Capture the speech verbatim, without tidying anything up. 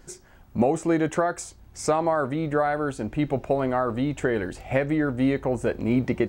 Mostly to trucks, some R V drivers and people pulling R V trailers, heavier vehicles that need to get